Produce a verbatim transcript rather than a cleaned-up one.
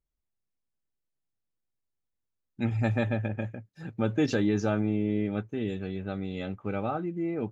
Ma te c'hai gli esami ma te c'hai gli esami ancora validi o